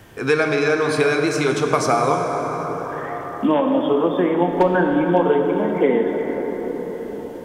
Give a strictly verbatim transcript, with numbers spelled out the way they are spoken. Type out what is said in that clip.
¿De la medida anunciada el dieciocho pasado? No, nosotros seguimos con el mismo régimen que es.